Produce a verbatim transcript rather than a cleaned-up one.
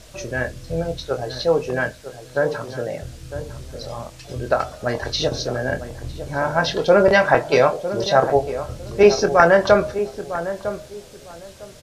주는 생명치도 다시 채워주는 그런 장소네요. 그래서 모두 다 많이 다치셨으면은 하시고 저는 그냥 갈게요. 무시하고 페이스바는 점 페이스바는 점